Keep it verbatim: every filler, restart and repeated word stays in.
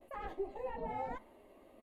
สามเดือนแล้ว